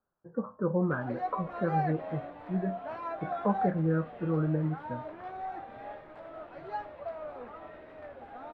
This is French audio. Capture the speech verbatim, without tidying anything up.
La porte romane conservée au sud est antérieure selon le même auteur.